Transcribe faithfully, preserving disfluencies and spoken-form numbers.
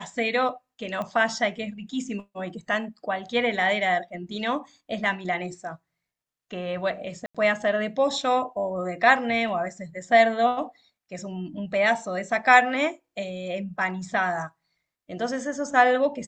casero que no falla y que es riquísimo y que está en cualquier heladera de argentino, es la milanesa, que bue- eh, se puede hacer de pollo o de carne o a veces de cerdo, que es un, un pedazo de esa carne eh, empanizada. Entonces eso es algo que